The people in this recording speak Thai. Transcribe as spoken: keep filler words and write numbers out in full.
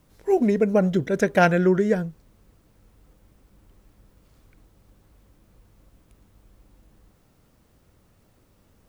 พรุ่งนี้เป็นวันหยุดราชการนะรู้หรือยัง